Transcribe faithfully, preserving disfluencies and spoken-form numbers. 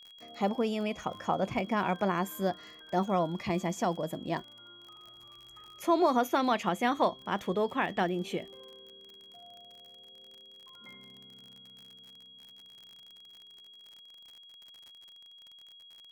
还不会因为烤烤得太干而不拉丝。等会儿我们看一下效果怎么样。葱末和蒜末炒香后，把土豆块倒进去，